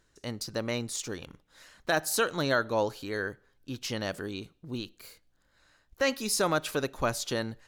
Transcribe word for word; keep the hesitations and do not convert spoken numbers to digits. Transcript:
into the mainstream. That's certainly our goal here each and every week. Thank you so much for the question.